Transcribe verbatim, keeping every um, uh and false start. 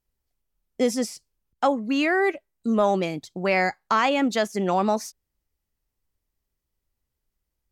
this is a weird moment where I am just a normal